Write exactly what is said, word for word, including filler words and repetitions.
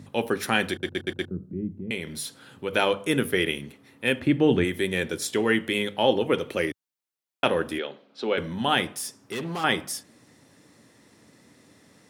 over trying to big games without innovating, and people leaving and the story being all over the place. That ordeal. So it might, it might